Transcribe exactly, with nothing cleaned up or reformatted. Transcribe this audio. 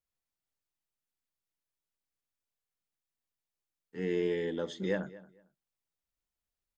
Eh, la obsidiana.